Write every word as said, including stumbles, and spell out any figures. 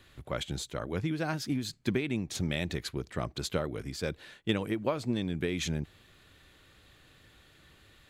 questions to start with. He was asking, he was debating semantics with Trump to start with. He said, you know, it wasn't an invasion. And